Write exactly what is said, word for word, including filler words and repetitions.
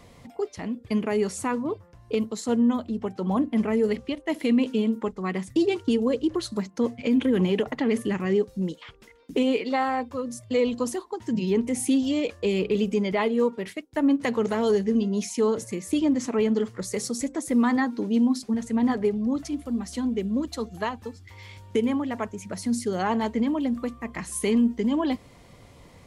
escuchan en Radio Sago en Osorno y Puerto Montt, en Radio Despierta F M en Puerto Varas y Yanquihue, y por supuesto en Río Negro a través de la radio Mía. Eh, la, el Consejo Constituyente sigue eh, el itinerario perfectamente acordado desde un inicio, se siguen desarrollando los procesos. Esta semana tuvimos una semana de mucha información, de muchos datos. Tenemos la participación ciudadana, tenemos la encuesta CACEN, tenemos la